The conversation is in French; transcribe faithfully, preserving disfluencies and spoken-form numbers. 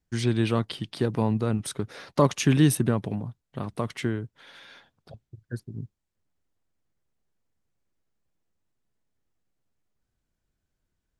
juger les gens qui, qui abandonnent, parce que tant que tu lis, c'est bien pour moi. Genre, tant que tu... c'est bien.